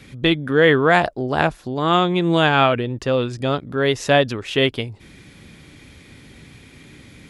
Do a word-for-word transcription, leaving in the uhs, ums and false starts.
Big gray rat laughed long and loud until his gaunt gray sides were shaking.